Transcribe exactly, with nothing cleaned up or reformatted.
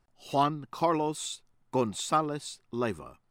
Juan Carlos Gonzalez Leiva.